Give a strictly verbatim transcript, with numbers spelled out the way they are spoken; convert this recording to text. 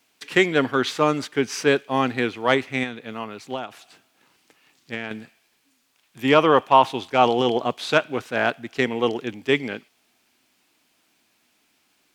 kingdom, her sons could sit on his right hand and on his left. And the other apostles got a little upset with that, became a little indignant.